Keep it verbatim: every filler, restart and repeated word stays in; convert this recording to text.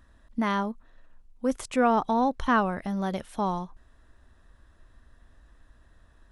Now, withdraw all power and let it fall.